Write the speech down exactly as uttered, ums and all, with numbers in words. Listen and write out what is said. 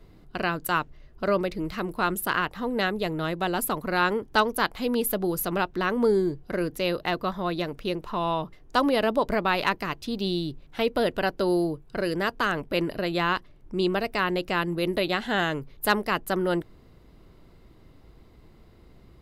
ราวจับรวมไปถึงทำความสะอาดห้องน้ำอย่างน้อยวันละสองครั้งต้องจัดให้มีสบู่สำหรับล้างมือหรือเจลแอลกอฮอล์อย่างเพียงพอต้องมีระบบระบายอากาศที่ดีให้เปิดประตูหรือหน้าต่างเป็นระยะมีมาตรการในการเว้นระยะห่างจำกัดจำนวน